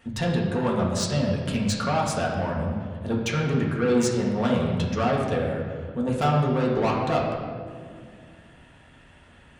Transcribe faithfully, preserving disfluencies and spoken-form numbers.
intended going on the stand at King's Cross that morning, and had turned into Gray's Inn Lane to drive there when they found the way blocked up.